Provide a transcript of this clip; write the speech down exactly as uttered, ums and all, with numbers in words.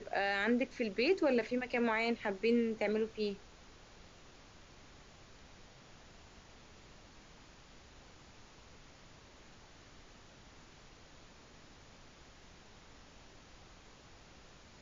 يبقى عندك في البيت ولا في مكان معين حابين تعملوا فيه؟